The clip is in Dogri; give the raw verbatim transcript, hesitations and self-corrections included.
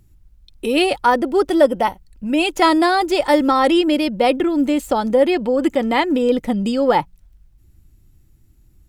एह् अद्भुत लगदा ऐ! में चाह्न्नां जे अलमारी मेरे बैड्डरूम दे सौंदर्यबोध कन्नै मेल खंदी होऐ।